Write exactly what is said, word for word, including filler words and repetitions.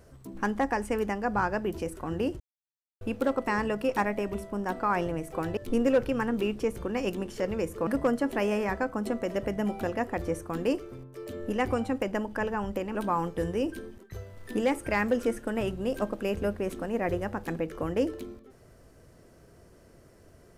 అంతా కలిసే విధంగా బాగా బీట్ చేసుకోండి. ఇప్పుడు ఒక ప్యాన్ లోకి అర టేబుల్ స్పూన్ దాకా ఆయిల్ ని వేసుకోండి. ఇందులోకి మనం బీట్ చేసుకున్న ఎగ్ మిక్చర్ ని వేసుకోండి. కొంచెం ఫ్రై అయ్యాక కొంచెం పెద్ద పెద్ద ముక్కలుగా కట్ చేసుకోండి. ఇలా కొంచెం పెద్ద ముక్కలుగా ఉంటేనే బాగుంటుంది. ఇలా స్క్రాంబుల్ చేసుకున్న ఎగ్ ని ఒక ప్లేట్ లోకి వేసుకొని రెడీగా పక్కన పెట్టుకోండి.